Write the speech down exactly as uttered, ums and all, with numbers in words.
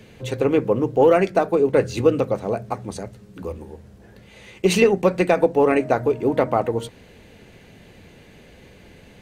क्षेत्रमै बन्नु पौराणिकताको एउटा जीवन्त कथालाई आत्मसात गर्नु हो। यसले उपत्यकाको पौराणिकताको एउटा पाटोको